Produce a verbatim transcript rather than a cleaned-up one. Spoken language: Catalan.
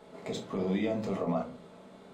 que es produïa entre el romà.